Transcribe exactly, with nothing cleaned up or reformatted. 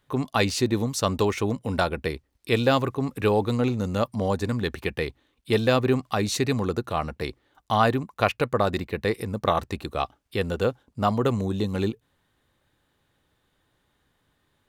ക്കും ഐശ്വര്യവും സന്തോഷവും ഉണ്ടാകട്ടെ, എല്ലാവർക്കും രോഗങ്ങളിൽ നിന്ന് മോചനം ലഭിക്കട്ടെ, എല്ലാവരും ഐശ്വര്യമുള്ളത് കാണട്ടെ, ആരും കഷ്ടപ്പെടാതിരിക്കട്ടെ എന്ന് പ്രാർത്ഥിക്കുക എന്നത് നമ്മുടെ മൂല്യങ്ങളിൽ